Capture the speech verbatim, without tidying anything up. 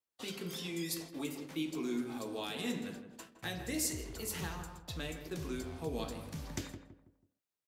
Be confused with the Blue Hawaiian. And this is how to make the Blue Hawaii.